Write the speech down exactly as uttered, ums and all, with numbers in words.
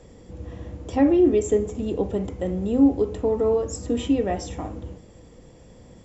Terry recently opened a new Ootoro Sushi Restaurant